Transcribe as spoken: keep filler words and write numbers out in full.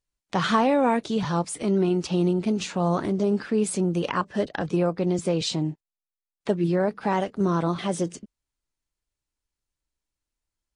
The hierarchy helps in maintaining control and increasing the output of the organization. The bureaucratic model has its